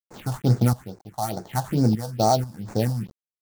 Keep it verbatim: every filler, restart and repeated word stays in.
تحسن في نفسك وفي عقلك، حسن من بجد عقل الإنسان